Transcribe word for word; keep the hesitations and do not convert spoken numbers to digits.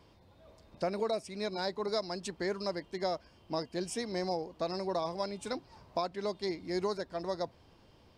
తను కూడా సీనియర్ నాయకుడిగా మంచి పేరున్న వ్యక్తిగా మాకు తెలిసి మేము తనను కూడా ఆహ్వానించడం, పార్టీలోకి ఈ రోజు కండువగా